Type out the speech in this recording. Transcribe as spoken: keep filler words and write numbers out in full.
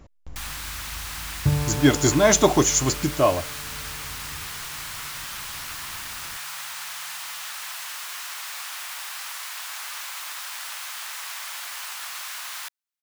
Сбер, ты знаешь, что хочешь воспитала?